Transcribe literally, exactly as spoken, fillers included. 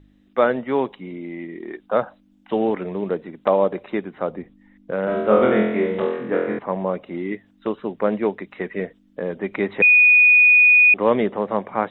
banjo ki ta zo ringlung da ji tawa de ke de sa de da le ya phama ki so so banjo ki ke phe de ke che ro mi tho sang pha